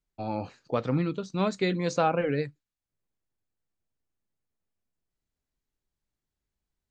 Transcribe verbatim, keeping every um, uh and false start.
Oh, cuatro minutos. No, es que el mío estaba re breve.